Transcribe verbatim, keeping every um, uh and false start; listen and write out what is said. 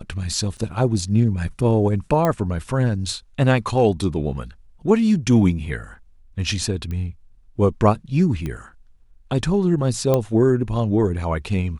to myself that I was near my foe and far from my friends, and I called to the woman, "What are you doing here?" And she said to me, "What brought you here?" I told her myself word upon word how I came,